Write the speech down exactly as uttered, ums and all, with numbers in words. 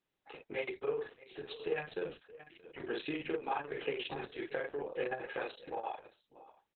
made both substantive and procedural modifications to federal antitrust laws.